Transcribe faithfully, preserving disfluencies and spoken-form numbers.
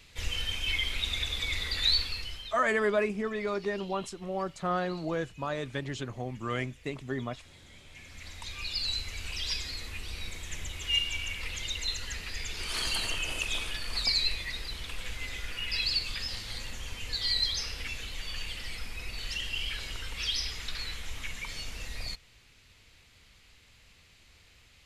All right, everybody, here we go again once more time with my adventures in home brewing. Thank you very much.